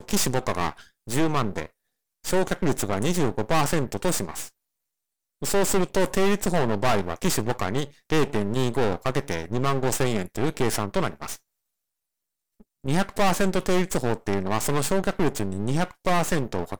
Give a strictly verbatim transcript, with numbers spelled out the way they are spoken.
岸母価がじゅうまんで、償却率が にじゅうごパーセント とします。そうすると、定率法の場合は岸母価に れいてんにご をかけてにまんごせんえんという計算となります。にひゃくパーセント 定率法っていうのは、その償却率に にひゃくパーセント をかけ